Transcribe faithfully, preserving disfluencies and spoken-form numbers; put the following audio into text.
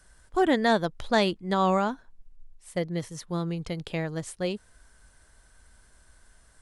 "Put another plate, Nora," said Missus Wilmington carelessly.